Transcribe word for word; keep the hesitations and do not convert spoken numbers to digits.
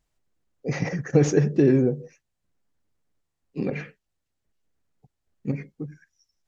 Com certeza. Mas, mas